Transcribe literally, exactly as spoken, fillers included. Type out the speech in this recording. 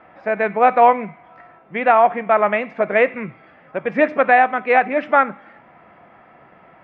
seit ein paar Tagen wieder auch im Parlament vertreten. Der Bezirksparteiobmann Gerhard Hirschmann